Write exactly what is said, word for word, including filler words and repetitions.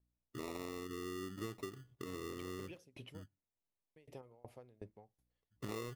Euh, ok. Euh... Le pire, c'est que tu vois, il était un grand fan, honnêtement. Ouais.